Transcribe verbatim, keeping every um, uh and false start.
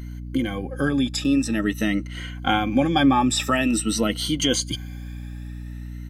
you know, early teens and everything, um, one of my mom's friends was like, he just,